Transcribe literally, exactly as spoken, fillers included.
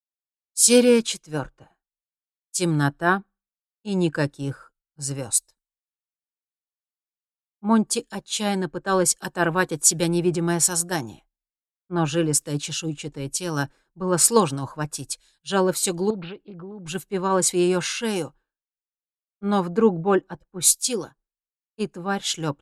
Серия четвертая. Темнота и никаких звезд. Монти отчаянно пыталась оторвать от себя невидимое создание. Но жилистое чешуйчатое тело было сложно ухватить, жало все глубже и глубже впивалось в ее шею. Но вдруг боль отпустила, и тварь шлепнулась